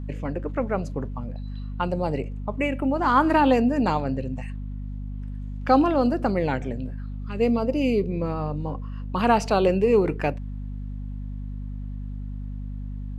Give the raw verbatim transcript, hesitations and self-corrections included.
ஃபண்டுக்கு programs கொடுப்பாங்க அந்த மாதிரி. அப்படி இருக்கும்போது ஆந்திராலேருந்து நான் வந்திருந்தேன், கமல் வந்து தமிழ்நாட்டிலேருந்து, அதே மாதிரி ம மகாராஷ்டிராலேருந்து ஒரு கத்